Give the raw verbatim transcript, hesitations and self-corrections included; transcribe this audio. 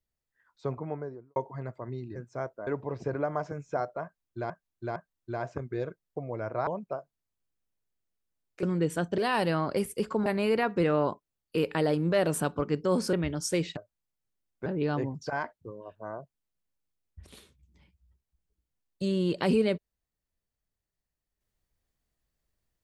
Son como medio locos en la familia, sensata, pero por ser la más sensata, la, la, la hacen ver como la ra- tonta. Son un desastre. Claro, es, es como la negra, pero eh, a la inversa, porque todos son menos ella, digamos. Exacto, ajá. Y hay un